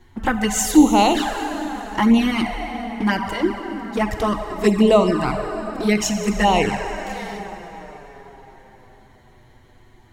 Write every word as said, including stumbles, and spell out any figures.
naprawdę słuchasz, a nie na tym, jak to wygląda i jak się wydaje.